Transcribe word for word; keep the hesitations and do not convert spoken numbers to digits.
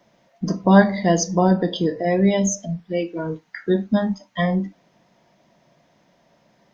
The park has barbecue areas and playground equipment and